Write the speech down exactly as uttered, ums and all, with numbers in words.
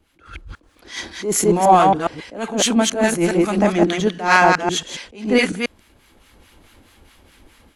Desse modo, ela costuma trazer levantamento de dados, entrevistas,